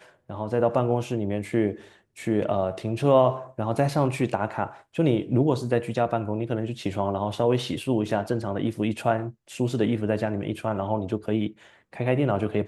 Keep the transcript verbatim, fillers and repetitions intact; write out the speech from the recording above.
然后再到办公室里面去去呃停车，然后再上去打卡。就你如果是在居家办公，你可能就起床，然后稍微洗漱一下，正常的衣服一穿，舒适的衣服在家里面一穿，然后你就可以开开电脑就可以